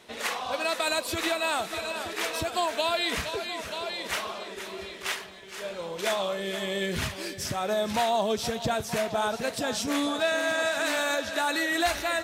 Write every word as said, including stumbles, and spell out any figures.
ببینم بلد شد یا نه. چه قوقایی رویایی سر ما شکست برق چشمونش دلیل خیلی